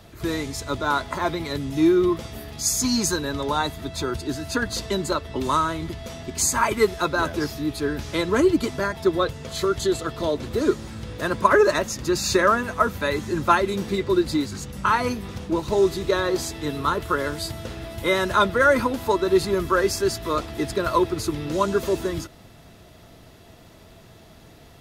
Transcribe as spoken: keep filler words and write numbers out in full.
things about having a new season in the life of a church is the church ends up aligned, excited about yes. their future, and ready to get back to what churches are called to do. And a part of that's just sharing our faith, inviting people to Jesus. I will hold you guys in my prayers, and I'm very hopeful that as you embrace this book, it's going to open some wonderful things